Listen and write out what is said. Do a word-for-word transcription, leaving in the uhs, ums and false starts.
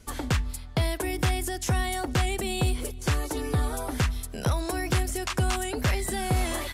Every day's a trial, baby. We told you no, no more games, you're going crazy.